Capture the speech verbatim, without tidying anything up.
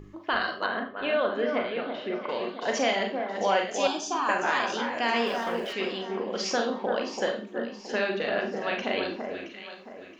法吗？因为我之前有去过，而且我接下来应该也会去英国生活一阵子，所以我觉得我们可以